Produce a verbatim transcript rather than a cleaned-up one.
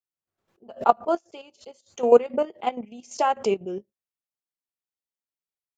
The upper stage is storable and restartable.